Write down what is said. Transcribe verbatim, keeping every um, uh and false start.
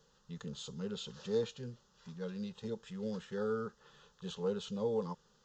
You can submit a suggestion. If you got any tips you want to share, just let us know, and I'll